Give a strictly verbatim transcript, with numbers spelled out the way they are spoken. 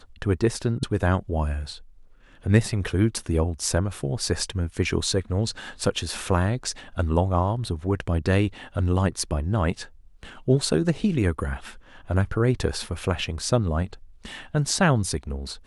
to a distance without wires, and this includes the old semaphore system of visual signals such as flags and long arms of wood by day and lights by night, also the heliograph, an apparatus for flashing sunlight, and sound signals